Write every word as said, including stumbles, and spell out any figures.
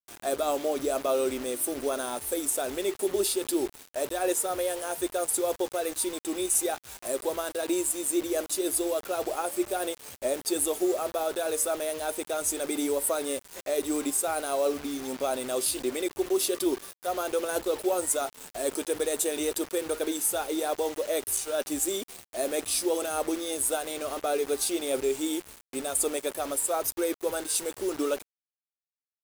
eh, bao moja ambalo limefungwa na Faisal. Mimi nikukumbushe tu eh, Dar es Salaam Young Africans wapo pale nchini Tunisia eh, kwa maandalizi dhidi ya mchezo wa klabu Afrikani. Eh, mchezo huu ambao Dar es Salaam Young Africans inabidi wafanye eh, juhudi sana warudi nyumbani na ushindi. Mimi nikukumbushe tu kama ndo mara yako ya kwanza eh, kutembelea channel yetu pendwa kabisa ya Bongo Extra T V, eh, make sure unabonyeza neno ambalo liko chini ya video hii linasomeka kama subscribe kwa maandishi mekundu.